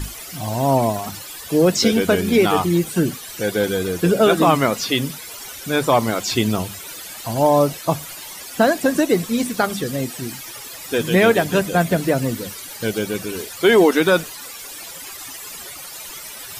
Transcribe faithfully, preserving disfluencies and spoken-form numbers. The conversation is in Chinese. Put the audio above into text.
哦，国青分裂的第一次。对对对 对, 对，就是那时候还没有亲，那时候还没有亲哦。哦哦，反正陈水扁第一次当选那一次，对 对, 对, 对, 对，没有两颗子弹掉掉那个。对对对对对，所以我觉得